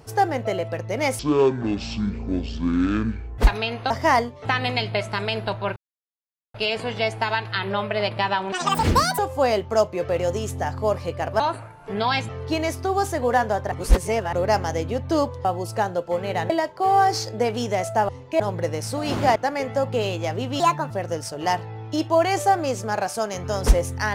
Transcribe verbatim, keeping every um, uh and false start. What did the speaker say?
justamente le pertenece. Sean los hijos de él. Testamento están en el testamento porque esos ya estaban a nombre de cada uno. Eso fue el propio periodista Jorge Carvajal, no es quien estuvo asegurando a través de ese programa de YouTube, buscando poner a la coach de vida estaba que el nombre de su hija, testamento que ella vivía con Fer del Solar. Y por esa misma razón entonces